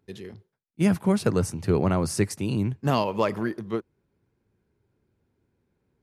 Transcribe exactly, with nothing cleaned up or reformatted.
Did you? Yeah, of course I listened to it when I was sixteen. No, like, re- but